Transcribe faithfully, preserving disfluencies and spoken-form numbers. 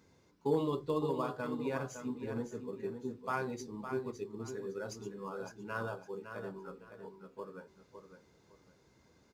cómo todo va a cambiar simplemente porque tú pagues un poco, te cruces de brazos y no hagas nada por estar en una forma.